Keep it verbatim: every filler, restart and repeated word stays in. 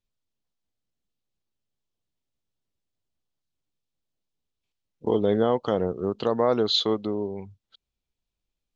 Pô, legal, cara. Eu trabalho, eu sou do,